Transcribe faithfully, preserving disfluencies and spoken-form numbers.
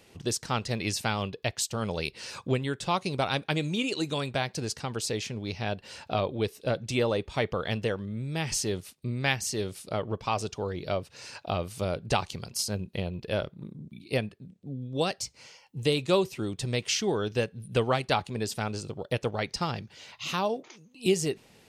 this content is found externally. When you're talking about, I'm, I'm immediately going back to this conversation we had uh, with uh, D L A Piper and their massive, massive uh, repository of of uh, documents and and uh, and what they go through to make sure that the right document is found at the right time. How is it